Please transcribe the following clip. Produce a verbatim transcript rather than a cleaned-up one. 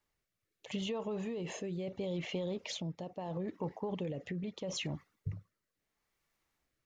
Plusieurs revues et feuillets périphériques sont apparus au cours de la publication.